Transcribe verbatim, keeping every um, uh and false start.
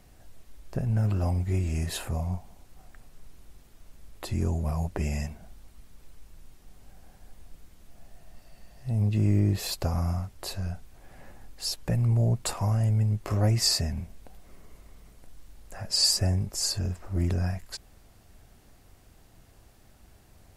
that are no longer useful to your well-being. And you start to spend more time embracing that sense of relax,